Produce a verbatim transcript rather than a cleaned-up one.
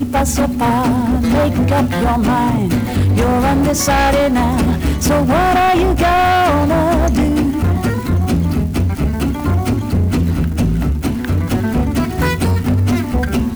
Paso pa, make up your mind. You're undecided now, so what are you gonna do?